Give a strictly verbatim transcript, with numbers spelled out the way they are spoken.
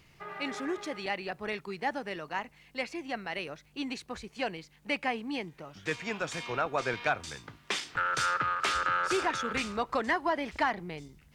En su lucha diaria por el cuidado del hogar, le asedian mareos, indisposiciones, decaimientos. Defiéndase con Agua del Carmen. Siga su ritmo con Agua del Carmen.